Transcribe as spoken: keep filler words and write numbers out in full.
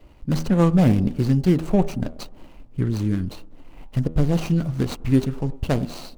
Mister Romayne is indeed fortunate, he resumed, in the possession of this beautiful place.